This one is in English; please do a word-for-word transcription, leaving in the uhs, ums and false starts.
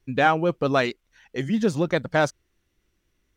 down with, but like if you just look at the past